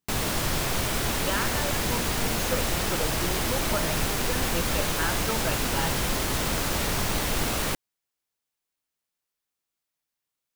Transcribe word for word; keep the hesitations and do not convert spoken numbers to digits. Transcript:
Gana la Constitución propuso con ayuda de Fernando Garibaldi.